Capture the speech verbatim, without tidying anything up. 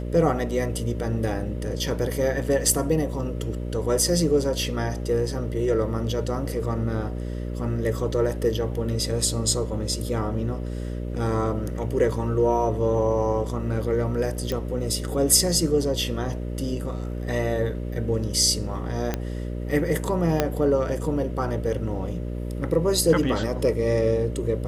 però ne diventi dipendente, cioè perché è ver- sta bene con tutto, qualsiasi cosa ci metti. Ad esempio io l'ho mangiato anche con, con le cotolette giapponesi, adesso non so come si chiamino, uh, oppure con l'uovo, con, con le omelette giapponesi, qualsiasi cosa ci metti è, è buonissimo, è, è, è, come quello, è come il pane per noi. A proposito Capisco. di pane, a te che tu che